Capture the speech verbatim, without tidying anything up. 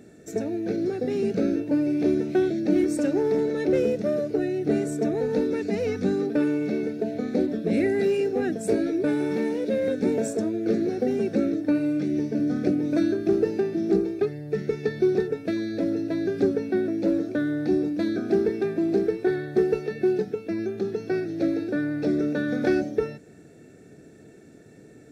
Stole my baby away. They stole my baby away. They stole my baby away. Mary, what's the matter? They stole my baby away.